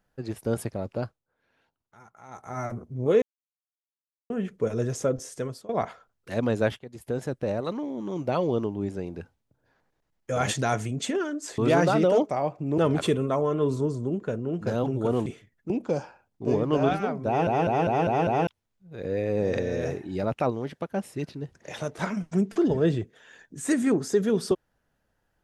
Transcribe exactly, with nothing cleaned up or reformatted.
A distância que ela tá? A, a, a Voyager, pô, ela já saiu do sistema solar. É, mas acho que a distância até ela não, não dá um ano-luz ainda. Eu Eu acho acho que que dá vinte anos. hoje não dá, Viajei não. total. Não, Cara, mentira, não dá um ano-luz nunca, nunca, não, um nunca, ano, fi. Nunca. um ano-luz Doidar, não dá. meu Deus. É, É, e ela tá longe pra cacete, né? ela tá muito longe. Você viu, você viu